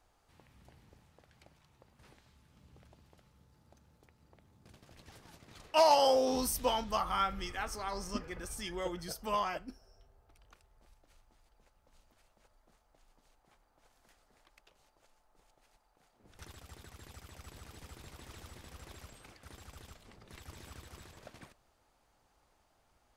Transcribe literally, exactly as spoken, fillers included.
Oh, spawn behind me. That's what I was looking to see. Where would you spawn?